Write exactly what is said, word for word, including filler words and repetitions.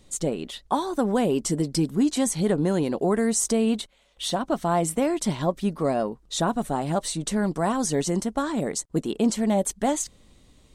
stage, all the way to the did we just hit a million orders stage. Shopify's there to help you grow. Shopify helps you turn browsers into buyers with the internet's best